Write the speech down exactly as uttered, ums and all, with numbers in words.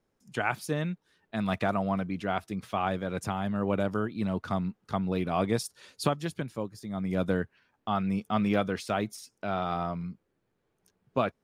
drafts in, and like I don't want to be drafting five at a time or whatever, you know, come come late August. So I've just been focusing on the other on the on the other sites. Um, but